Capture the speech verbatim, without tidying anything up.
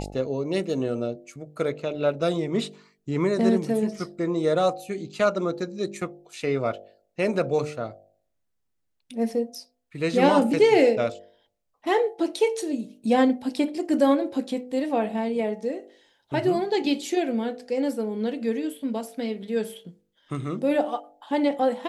İşte o ne deniyor ona? Çubuk krakerlerden yemiş. Yemin ederim Evet bütün evet. çöplerini yere atıyor. İki adım ötede de çöp şeyi var. Hem de boş ha. Evet. Plajı Ya bir de mahvetmişler. hem paket, yani paketli gıdanın paketleri var her yerde. Hı Hadi hı. onu da geçiyorum, artık en azından onları görüyorsun, basmayabiliyorsun. Hı hı. Böyle a- hani a-